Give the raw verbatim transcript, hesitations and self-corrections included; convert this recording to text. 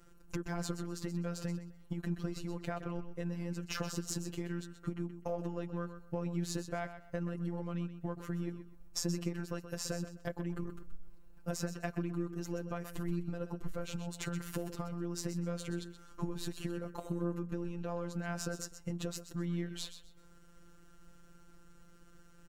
Through passive real estate investing, you can place your capital in the hands of trusted syndicators who do all the legwork while you sit back and let your money work for you. Syndicators like Ascent Equity Group. Ascent Equity Group is led by three medical professionals turned full-time real estate investors who have secured a quarter of a billion dollars in assets in just three years.